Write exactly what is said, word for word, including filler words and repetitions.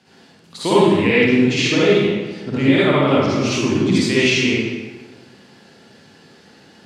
Сон влияет на пищеварение. Например, обнаружено, что люди, спящие